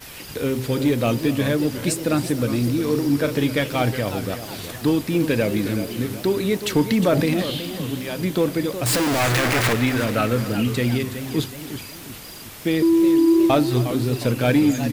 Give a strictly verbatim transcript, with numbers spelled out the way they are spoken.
फौजी अदालतें जो है वो किस तरह से बनेंगी और उनका तरीक़ाकार क्या होगा। दो तीन तजावीज़ हैं मुख्तलिफ। तो ये छोटी बातें हैं, बुनियादी तौर पे जो असल बात है कि फौजी अदालत बननी चाहिए उस पे आज सरकारी